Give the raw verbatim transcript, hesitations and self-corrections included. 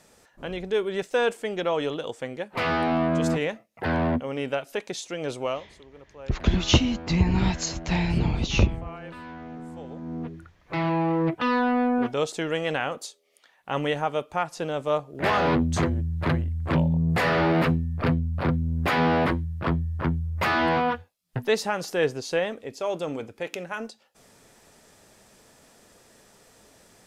And you can do it with your third finger or your little finger, just here. And we need that thickest string as well, so we're going to play Включи двенадцатая ночь. five, four, with those two ringing out, and we have a pattern of a one, two, three, four. This hand stays the same, it's all done with the picking hand.